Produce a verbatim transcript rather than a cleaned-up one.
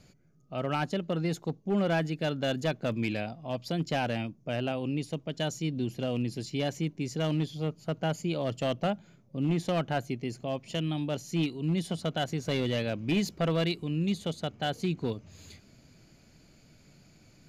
अरुणाचल प्रदेश को पूर्ण राज्य का दर्जा कब मिला? ऑप्शन चार हैं, पहला उन्नीस सौ पचासी, दूसरा उन्नीस सौ छियासी, तीसरा उन्नीस सौ सतासी और चौथा उन्नीस सौ अट्ठासी। तो इसका ऑप्शन नंबर सी उन्नीस सौ सतासी सही हो जाएगा। बीस फरवरी उन्नीस सौ सतासी को